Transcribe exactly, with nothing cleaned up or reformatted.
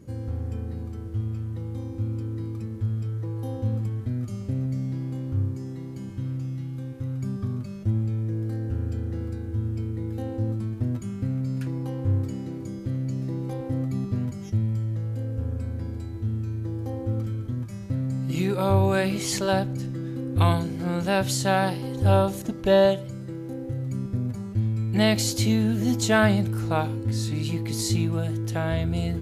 You always slept on the left side of the bed, next to the giant clock, so you could see what time it